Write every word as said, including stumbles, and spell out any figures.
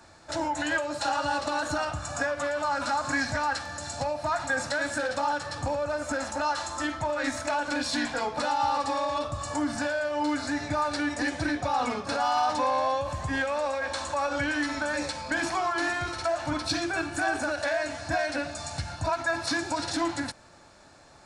Comiam salabaza, de pe la zabrizgat. O fac despre se bat, poră se zbrac, impoi scadră și tău bravo. Uzeu, uzicando din tribalu travo. Ioi, palinde, mismo inda, pucinen, ceza, entenen. Fac de cin, pociuti.